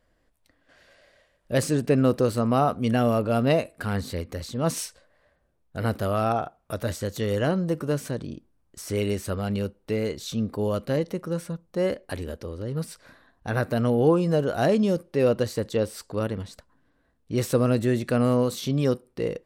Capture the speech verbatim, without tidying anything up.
愛する天皇お父様、皆をあがめ感謝いたします。あなたは私たちを選んでくださり、聖霊様によって信仰を与えてくださってありがとうございます。あなたの大いなる愛によって私たちは救われました。イエス様の十字架の死によって